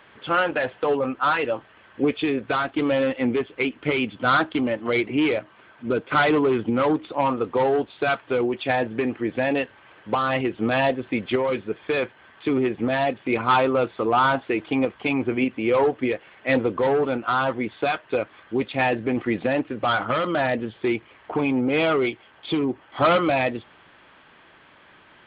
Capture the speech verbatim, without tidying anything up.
return that stolen item, which is documented in this eight-page document right here. The title is Notes on the Gold Scepter, which has been presented by His Majesty George the Fifth to His Majesty Haile Selassie, King of Kings of Ethiopia, and the gold and ivory scepter, which has been presented by Her Majesty Queen Mary to Her Majesty